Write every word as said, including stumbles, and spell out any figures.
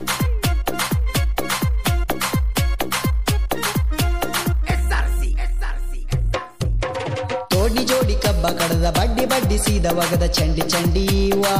ಜೋಡಿ ಜೋಡಿ ಕಬ್ಬ ಕಡದ ಬಡ್ಡಿ ಬಡ್ಡಿ ಸೀದ ಒಗದ ಚಂಡಿ ಚಂಡಿ ವಾ